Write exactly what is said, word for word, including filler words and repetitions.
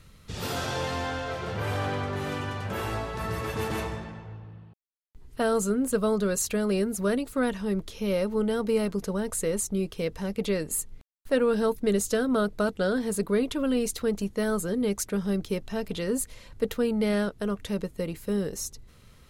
Thousands of older Australians waiting for at-home care will now be able to access new care packages. Federal Health Minister Mark Butler has agreed to release twenty thousand extra home care packages between now and October thirty-first.